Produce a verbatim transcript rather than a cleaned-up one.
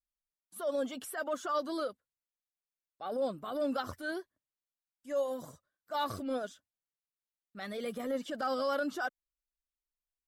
Sonuncu kisə boşaldılıb. Balon, balon qalxdı? Yox, qalxmır. Mənə elə gəlir ki, dalğaların çar...